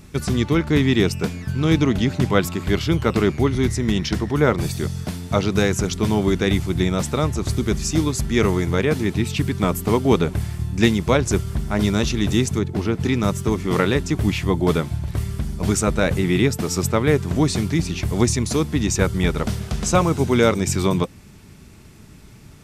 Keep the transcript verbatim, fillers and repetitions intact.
не только Эвереста, но и других непальских вершин, которые пользуются меньшей популярностью. Ожидается, что новые тарифы для иностранцев вступят в силу с первого января две тысячи пятнадцатого года. Для непальцев они начали действовать уже тринадцатого февраля текущего года. Высота Эвереста составляет восемь тысяч восемьсот пятьдесят метров. Самый популярный сезон